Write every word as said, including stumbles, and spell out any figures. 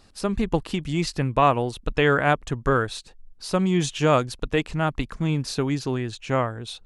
Some people keep yeast in bottles, but they are apt to burst. Some use jugs, but they cannot be cleaned so easily as jars.